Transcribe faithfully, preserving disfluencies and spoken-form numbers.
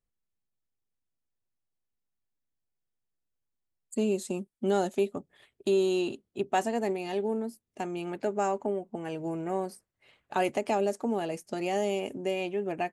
Sí, sí, no, de fijo. Y, y pasa que también algunos, también me he topado como con algunos, ahorita que hablas como de la historia de, de ellos, ¿verdad?